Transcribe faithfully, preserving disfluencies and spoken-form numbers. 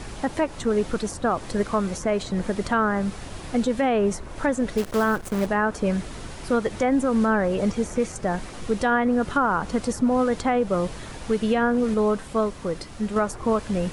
effectually put a stop to the conversation for the time, and Gervase, presently glancing about him, saw that Denzil Murray and his sister were dining apart at a smaller table with young Lord Fulkwood and Ross Courtney,